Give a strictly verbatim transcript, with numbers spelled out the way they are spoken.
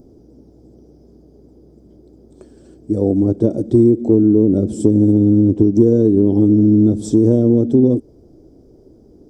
يوم تأتي كل نفس تجادل عن نفسها وتوفى